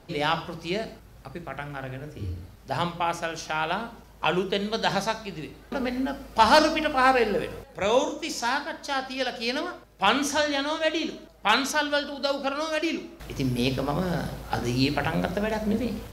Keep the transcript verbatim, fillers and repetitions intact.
ව්‍යාපෘතිය අපි පටන් අරගෙන තියෙනවා. දහම් පාසල් ශාලා අලුතෙන්ම දහසක් ඉදිරියේ. මෙන්න පහර පිට පහර එල්ල වෙනවා. ප්‍රවෘත්ති සාකච්ඡා තියලා කියනවා පන්සල් යනවා වැඩිලු. පන්සල් වලට උදව් කරනවා වැඩිලු. ඉතින් මේක මම අද ඊයේ පටන් ගත්ත වැඩක් නෙවෙයි.